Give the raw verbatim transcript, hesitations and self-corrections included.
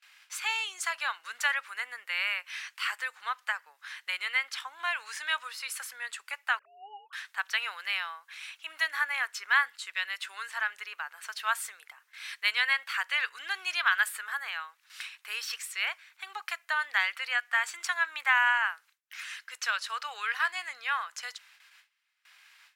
새해 인사 겸 문자를 보냈는데 다들 고맙다고, 내년엔 정말 웃으며 볼 수 있었으면 좋겠다고 답장이 오네요. 힘든 한 해였지만 주변에 좋은 사람들이 많아서 좋았습니다. 내년엔 다들 웃는 일이 많았음 하네요. 데이식스의 행복했던 날들이었다 신청합니다. 그쵸, 저도 올 한 해는요 제